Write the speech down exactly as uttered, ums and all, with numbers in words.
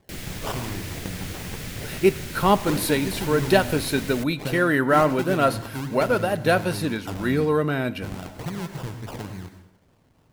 It compensates for a deficit that we carry around within us, whether that deficit is real or imagined.